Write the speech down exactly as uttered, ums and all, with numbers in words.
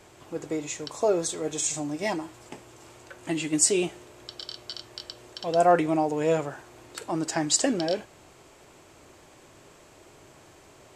with the beta shield closed, it registers only gamma. And as you can see, oh, that already went all the way over. On the times ten mode,